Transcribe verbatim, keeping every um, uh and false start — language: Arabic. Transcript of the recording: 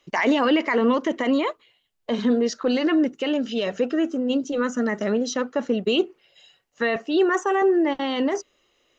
تعالي هقولك على نقطة تانية. مش كلنا بنتكلم فيها فكرة ان انتي مثلا هتعملي شبكة في البيت. ففي مثلا ناس